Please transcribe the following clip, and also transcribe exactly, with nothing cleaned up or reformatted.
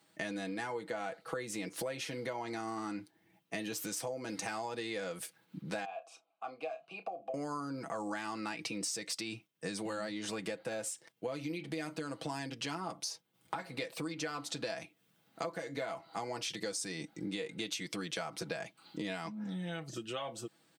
And then now we've got crazy inflation going on, and just this whole mentality of that. I'm get people born around nineteen sixty is where I usually get this. Well, you need to be out there and applying to jobs. I could get three jobs today. Okay, go. I want you to go see get get you three jobs a day. You know. Yeah, but the jobs that